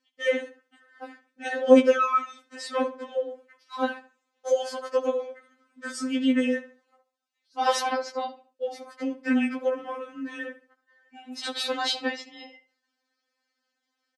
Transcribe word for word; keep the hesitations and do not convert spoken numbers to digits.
で、置いてあってしまうと、はい、高速とかぶつ切りで、ああ、そうですか、高速通ってないところもあるんで、めちゃくちゃなしですね。